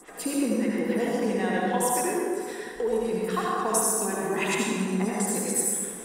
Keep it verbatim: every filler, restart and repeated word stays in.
keeping people healthy and out of hospital, or you can cut costs by rationing access.